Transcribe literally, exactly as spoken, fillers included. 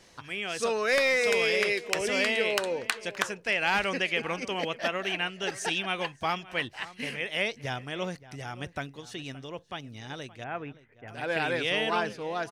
Mío, eso, eso, es, eso, es, eso, es, eso es que se enteraron de que pronto me voy a estar orinando encima con Pampers. Eh, ya, me los, ya me están consiguiendo los pañales, Gaby. Ya me dale, dale, eso va, eso va,